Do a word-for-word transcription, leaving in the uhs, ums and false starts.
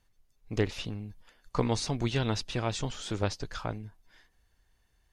Delphine, commençant bouillir l'inspiration sous ce vaste crâne.